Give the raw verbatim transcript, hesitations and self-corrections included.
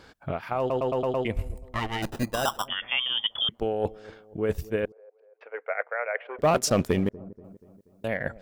uh, how people with this specific background actually bought something there.